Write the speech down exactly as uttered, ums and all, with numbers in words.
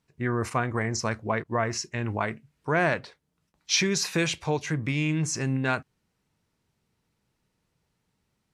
your refined grains like white rice and white bread. Choose fish, poultry, beans, and nuts.